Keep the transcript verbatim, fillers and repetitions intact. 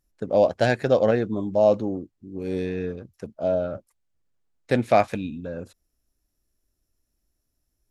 تبقى وقتها كده قريب من بعض و- وتبقى تنفع في ال...